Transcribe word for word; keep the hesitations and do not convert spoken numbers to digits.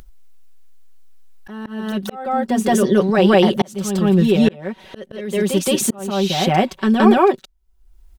Uh, the garden doesn't, doesn't look great, great at this time, time of year, year but there's, there's a decent-sized shed, shed, and there, and there aren't